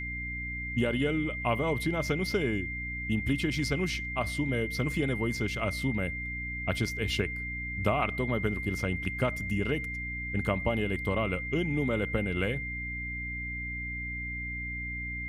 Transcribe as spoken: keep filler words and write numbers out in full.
Iar el avea opțiunea să nu se implice și să nu-și asume, să nu fie nevoit să-și asume acest eșec. Dar, tocmai pentru că el s-a implicat direct în campania electorală în numele P N L,